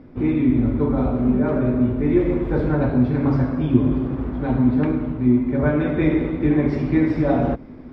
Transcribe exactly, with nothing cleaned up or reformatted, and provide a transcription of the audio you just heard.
que nos toca liderar del Ministerio, esta es una de las comisiones más activas, es una comisión de, que realmente tiene una exigencia